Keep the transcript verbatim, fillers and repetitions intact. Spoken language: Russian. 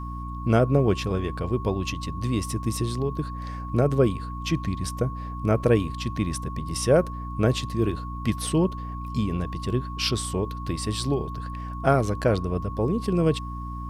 На одного человека вы получите двести тысяч злотых, на двоих четыреста, на троих четыреста пятьдесят, на четверых пятьсот и на пятерых шестьсот тысяч злотых. А за каждого дополнительного